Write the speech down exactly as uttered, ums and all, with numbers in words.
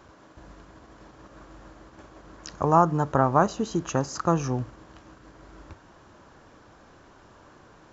ладно про васю сейчас скажу